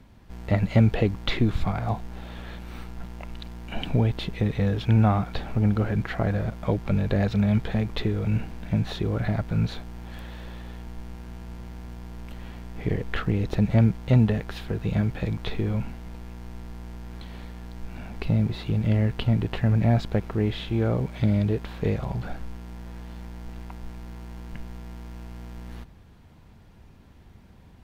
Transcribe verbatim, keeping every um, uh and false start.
an M P E G two file, which it is not. We're going to go ahead and try to open it as an M P E G two and, and see what happens. Here it creates an M index for the M P E G two. Okay, we see an error, can't determine aspect ratio, and it failed.